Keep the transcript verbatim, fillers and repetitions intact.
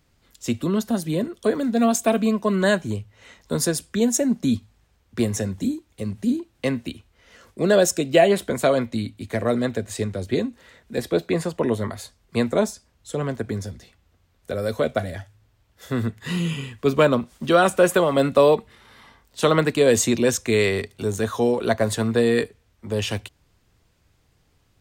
Si tú no estás bien, obviamente no vas a estar bien con nadie. Entonces, piensa en ti. Piensa en ti, en ti, en ti. Una vez que ya hayas pensado en ti y que realmente te sientas bien, después piensas por los demás. Mientras, solamente piensa en ti. Te lo dejo de tarea. Pues bueno, yo hasta este momento solamente quiero decirles que les dejo la canción de, de Shakira.